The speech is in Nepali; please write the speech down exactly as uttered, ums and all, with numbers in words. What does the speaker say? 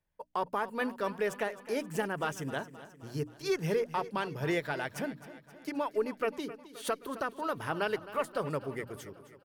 अपार्टमेन्ट कम्प्लेक्सका एकजना बासिन्दा यति धेरै अपमान भरिएका लाग्छन् कि म उनीप्रति शत्रुतापूर्ण भावनाले ग्रस्त हुन पुगेको छु।